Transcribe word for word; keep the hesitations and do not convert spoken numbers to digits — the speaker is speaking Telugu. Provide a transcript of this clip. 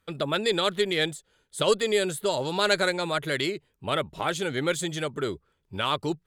కొంతమంది నార్త్ ఇండియన్స్ సౌత్ ఇండియన్స్తో అవమానకరంగా మాట్లాడి మన భాషను విమర్శించినప్పుడు నాకు